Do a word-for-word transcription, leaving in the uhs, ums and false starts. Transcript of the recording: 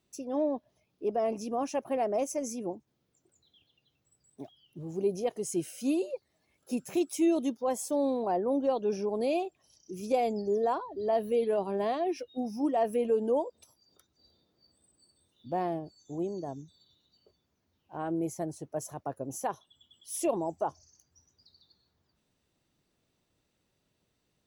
Sinon, eh ben, le dimanche après la messe, elles y vont. Non. Vous voulez dire que ces filles qui triturent du poisson à longueur de journée viennent là laver leur linge ou vous lavez le nôtre? Ben oui, madame. Ah, mais ça ne se passera pas comme ça. Sûrement pas.